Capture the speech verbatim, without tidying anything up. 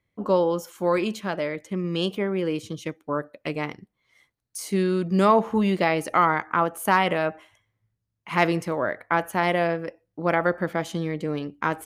goals for each other to make your relationship work again, to know who you guys are outside of having to work, outside of whatever profession you're doing, outside